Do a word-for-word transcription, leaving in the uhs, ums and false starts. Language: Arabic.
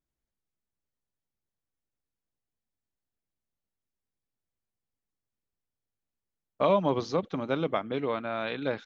اه، ما بالظبط، ما ده اللي بعمله انا. ايه اللي